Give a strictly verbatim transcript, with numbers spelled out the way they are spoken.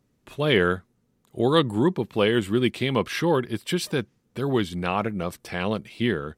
player or a group of players really came up short. It's just that there was not enough talent here